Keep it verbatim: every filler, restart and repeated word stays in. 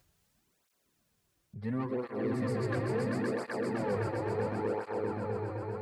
Yo no me acuerdo de eso.